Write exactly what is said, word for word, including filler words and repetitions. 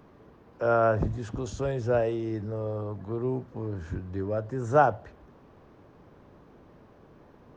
as discussões aí no grupos de WhatsApp,